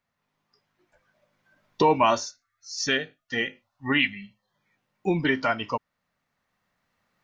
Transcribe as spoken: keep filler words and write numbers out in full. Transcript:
Thomas C. T. Reeve, un británico.